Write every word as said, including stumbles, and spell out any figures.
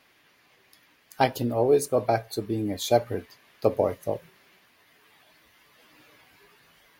"I can always go back to being a shepherd," the boy thought.